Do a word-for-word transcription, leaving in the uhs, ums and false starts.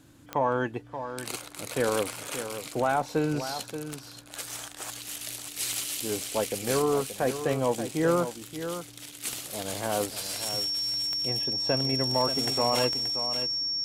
card, card, a pair of, a pair of glasses, glasses. There's like a mirror like a type mirror thing over type here, over here, and it has, and it has inch and centimeter markings on it. On it.